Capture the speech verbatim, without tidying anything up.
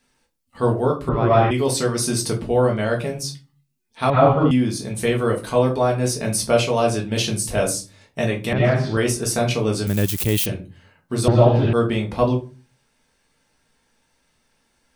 Her work providing legal services to poor Americans, how her views in favor of colorblindness and specialized admissions tests and against race essentialism in education resulted in her being public